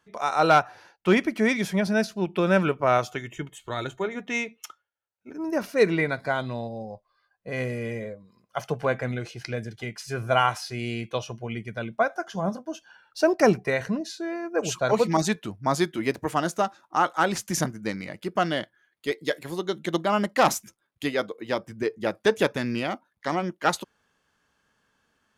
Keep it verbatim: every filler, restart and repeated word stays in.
Αλλά το είπε και ο ίδιος σε μια συνέντευξη που τον έβλεπα στο YouTube τις προάλλες, που έλεγε ότι δεν με ενδιαφέρει, λέει, να κάνω ε, αυτό που έκανε, λέει, ο Heath Ledger και σε δράση τόσο πολύ κτλ. Εντάξει, ο άνθρωπος σαν καλλιτέχνης ε, δεν γουστάρει. Όχι, μαζί του, μαζί του, γιατί προφανέστα άλλοι στήσαν την ταινία και είπανε και, και, και, αυτό, και τον κάνανε cast. Και για, για, την, για τέτοια ταινία κάνανε cast